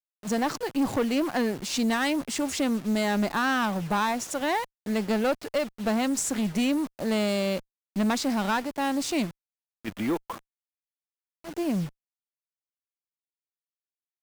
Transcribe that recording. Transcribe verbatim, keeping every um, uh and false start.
אז אנחנו יכולים על שיניים, שוב שהם מהמאה ה-ארבע עשרה, לגלות בהם שרידים למה שהרג את האנשים. בדיוק. מדהים.